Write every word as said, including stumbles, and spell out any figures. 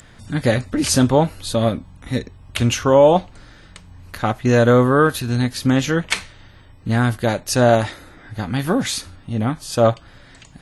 Okay, pretty simple. So I'll hit Control, copy that over to the next measure. Now I've got uh, I got my verse, you know. So